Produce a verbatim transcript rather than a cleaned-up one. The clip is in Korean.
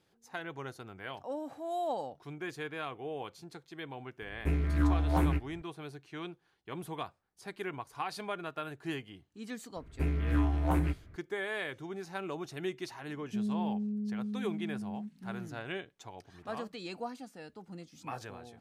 사연을 보냈었는데요. 오호. 군대 제대하고 친척집에 머물 때 친척 아저씨가 무인도 섬에서 키운 염소가 새끼를 막 사십 마리 낳았다는 그 얘기. 잊을 수가 없죠. 예. 그때 두 분이 사연을 너무 재미있게 잘 읽어주셔서 제가 또 용기 내서 다른 사연을 적어봅니다. 맞아, 그때 예고하셨어요. 또 보내주신다고. 맞아요, 맞아요.